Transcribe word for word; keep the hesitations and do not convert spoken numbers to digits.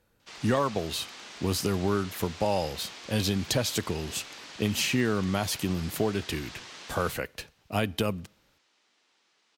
Yarbles was their word for balls, as in testicles, in sheer masculine fortitude. Perfect. I dubbed